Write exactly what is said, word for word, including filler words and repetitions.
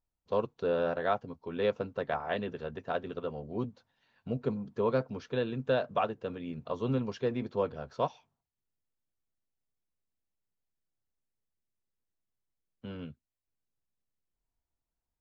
فطرت، آه، رجعت من الكليه فانت جعان، اتغديت عادي، الغدا موجود. ممكن تواجهك مشكله اللي انت بعد التمرين، اظن المشكله دي بتواجهك صح؟ امم.